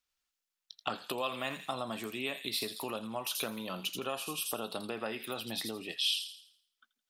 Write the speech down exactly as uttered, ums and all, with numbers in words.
Actualment a la majoria hi circulen molts camions grossos però també vehicles més lleugers.